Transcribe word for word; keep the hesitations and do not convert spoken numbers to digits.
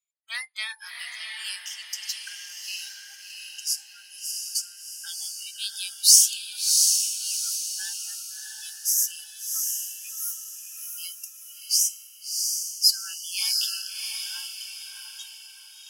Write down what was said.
Dada amekalia kiti cha kahawia huku akisimama nje. Ana nywele nyeusi iliyofanana nyeusi mikono mirefu na viatu vyeusi. Suruali yake ni rangi ya njano.